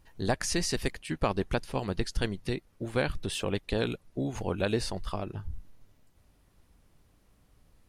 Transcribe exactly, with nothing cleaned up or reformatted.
L'accès s'effectue par des plates-formes d'extrémité ouvertes sur lesquelles ouvre l'allée centrale.